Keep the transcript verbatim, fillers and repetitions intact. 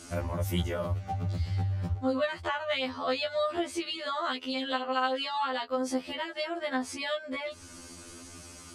Hermosillo. Muy buenas tardes. Hoy hemos recibido aquí en la radio a la consejera de Ordenación del